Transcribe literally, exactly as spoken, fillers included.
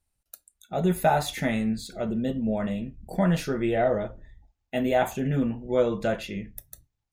Other fast trains are the Mid-Morning, Cornish Riviera, and the Afternoon Royal Duchy.